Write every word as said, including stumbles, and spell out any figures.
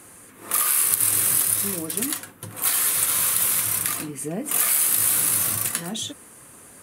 можем вязать наши